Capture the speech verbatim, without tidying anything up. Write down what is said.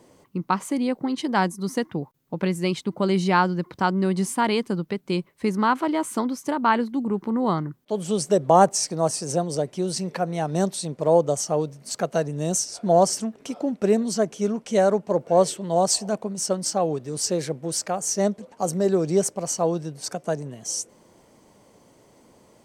em parceria com entidades do setor. O presidente do colegiado, o deputado Neudi Sareta, do P T, fez uma avaliação dos trabalhos do grupo no ano. Todos os debates que nós fizemos aqui, os encaminhamentos em prol da saúde dos catarinenses, mostram que cumprimos aquilo que era o propósito nosso e da Comissão de Saúde, ou seja, buscar sempre as melhorias para a saúde dos catarinenses.